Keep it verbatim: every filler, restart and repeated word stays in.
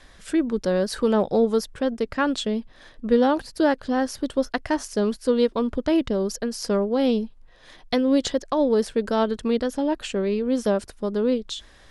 Freebooters, who now overspread the country, belonged to a class which was accustomed to live on potatoes and sour whey, and which had always regarded meat as a luxury reserved for the rich.